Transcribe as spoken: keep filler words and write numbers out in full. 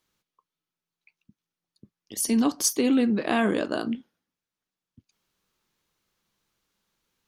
Is he not still in the area, then?